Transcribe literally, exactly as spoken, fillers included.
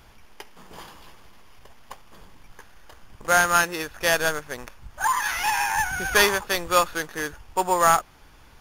Bear in mind he is scared of everything. His favourite things also include bubble wrap,